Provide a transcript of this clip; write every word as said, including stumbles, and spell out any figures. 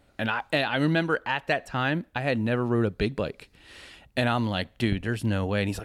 And I and I remember at that time, I had never rode a big bike. And I'm like, dude, there's no way. And he's like,